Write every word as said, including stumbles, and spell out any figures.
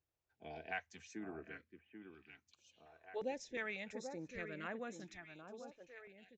uh, active shooter uh, event. Active shooter event. Uh, active well, that's very interesting, well, that's Kevin. Very interesting, I wasn't. Kevin, I wasn't very interested.